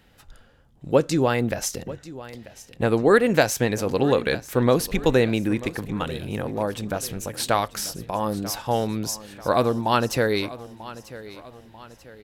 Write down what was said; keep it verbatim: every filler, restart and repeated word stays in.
What do I invest in? What do I invest in? Now, the word investment is a little loaded. For most people, they immediately think of money, you know, large investments like stocks, bonds, homes, or other monetary